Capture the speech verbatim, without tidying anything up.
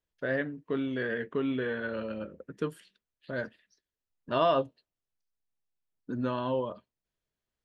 فاهم؟ كل كل آه، طفل. فاهم؟ اه. ان هو